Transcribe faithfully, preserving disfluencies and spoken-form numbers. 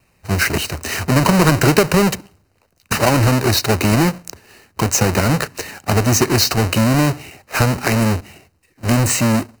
schlechter. Und dann kommt noch ein dritter Punkt. Frauen haben Östrogene, Gott sei Dank, aber diese Östrogene haben einen, wenn sie